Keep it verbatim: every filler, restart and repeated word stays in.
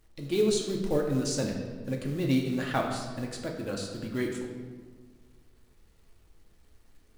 and gave us a report in the Senate and a committee in the House and expected us to be grateful.